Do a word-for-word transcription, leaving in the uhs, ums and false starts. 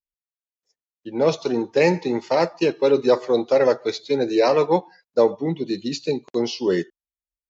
Il nostro intento, infatti, è quello di affrontare la questione dialogo da un punto di vista inconsueto.